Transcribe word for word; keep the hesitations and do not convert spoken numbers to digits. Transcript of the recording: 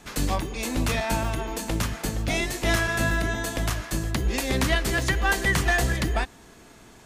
of India. India, the Indians worship on this slavery.